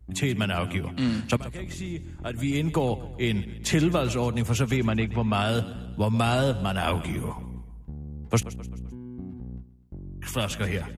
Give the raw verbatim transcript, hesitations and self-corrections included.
man afgiver. Mm. Så man kan ikke sige, at vi indgår en tilvalgsordning, for så ved man ikke, hvor meget, hvor meget man afgiver. Flasker her.